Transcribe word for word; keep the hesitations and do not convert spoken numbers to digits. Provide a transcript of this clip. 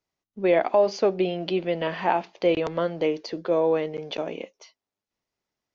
We are also being given a half day on Monday to go and enjoy it.